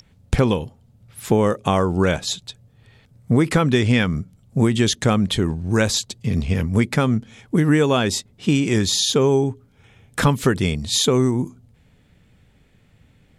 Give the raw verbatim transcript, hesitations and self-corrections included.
pillow for our rest. When we come to Him, we just come to rest in Him. We come, we realize He is so comforting, so